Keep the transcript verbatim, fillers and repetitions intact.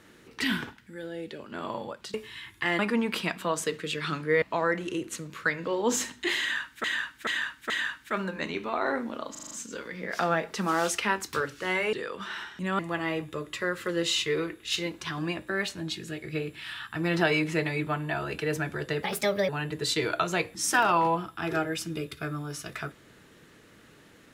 I really don't know what to do. And like when you can't fall asleep because you're hungry, I already ate some Pringles from, from, from, from the mini bar. What else is over here? Oh, wait, tomorrow's Kat's birthday. You know, when I booked her for this shoot, she didn't tell me at first, and then she was like, okay, I'm gonna tell you because I know you'd want to know, like, it is my birthday, but I still really want to do the shoot. I was like, so I got her some Baked by Melissa cup.